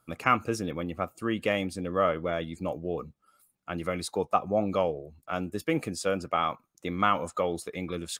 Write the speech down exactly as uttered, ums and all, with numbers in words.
the camp, isn't it? When you've had three games in a row where you've not won and you've only scored that one goal. And there's been concerns about the amount of goals that England have